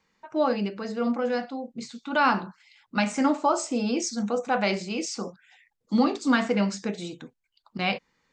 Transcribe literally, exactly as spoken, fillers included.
apoio, e depois virou um projeto estruturado. Mas se não fosse isso, se não fosse através disso, muitos mais teriam se perdido, né?